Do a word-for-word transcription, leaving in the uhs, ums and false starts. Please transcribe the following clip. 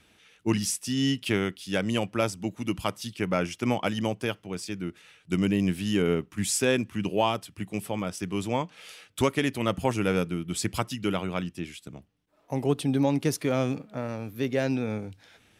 holistique, euh, qui a mis en place beaucoup de pratiques bah, justement alimentaires pour essayer de, de mener une vie euh, plus saine, plus droite, plus conforme à ses besoins. Toi, quelle est ton approche de, la, de, de ces pratiques de la ruralité, justement ? En gros, tu me demandes qu'est-ce qu'un un vegan euh,